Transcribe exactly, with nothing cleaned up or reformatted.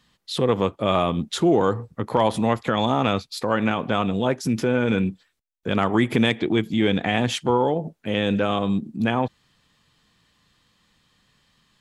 sort of a um, tour across North Carolina, starting out down in Lexington, and then I reconnected with you in Asheboro, and um, now